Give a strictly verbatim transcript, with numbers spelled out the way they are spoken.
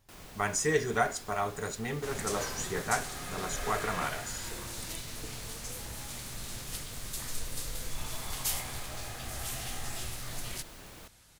Van ser ajudats per altres membres de la Societat de les Quatre Mares.